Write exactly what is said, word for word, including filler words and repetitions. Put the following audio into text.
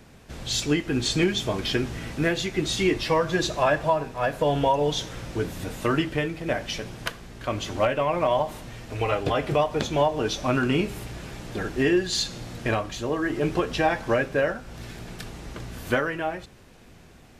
sleep and snooze function, and as you can see, it charges iPod and iPhone models with the thirty pin connection. Comes right on and off, and what I like about this model is underneath there is an auxiliary input jack right there. Very nice.